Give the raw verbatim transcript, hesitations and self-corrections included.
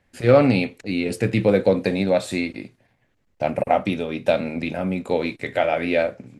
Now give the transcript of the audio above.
Y, y este tipo de contenido así tan rápido y tan dinámico y que cada día